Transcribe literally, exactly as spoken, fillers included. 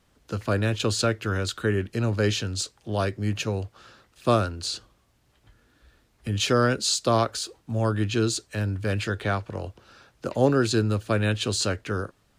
The financial sector has created innovations like mutual funds, insurance, stocks, mortgages, and venture capital. The owners in the financial sector